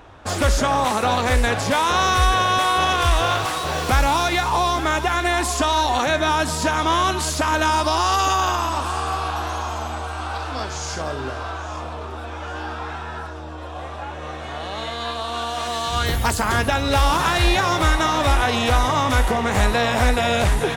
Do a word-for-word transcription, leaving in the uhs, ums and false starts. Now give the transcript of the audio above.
شاه راه نجات برای آمدن صاحب از زمان صلوات. ماشاءالله. اسعد الله ایامنا و ایامکم. هله هله